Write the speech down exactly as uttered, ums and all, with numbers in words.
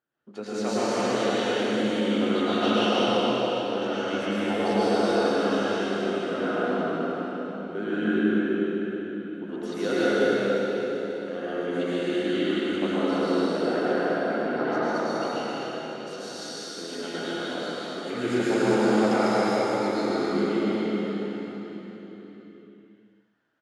Das ist auch Müll produziert, äh, wie viel von uns das ist wirklich ganz krass. Vieles ist